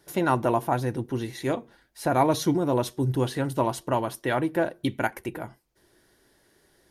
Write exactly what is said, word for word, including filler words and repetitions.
El final de la fase d'oposició serà la suma de les puntuacions de les proves teòrica i pràctica.